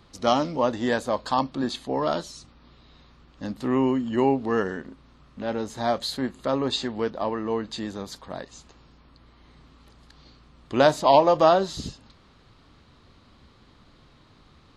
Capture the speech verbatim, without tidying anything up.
done, what he has accomplished for us, and through your word, let us have sweet fellowship with our Lord Jesus Christ. Bless all of us.